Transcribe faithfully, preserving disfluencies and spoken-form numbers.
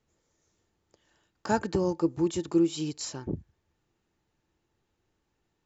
как долго будет грузиться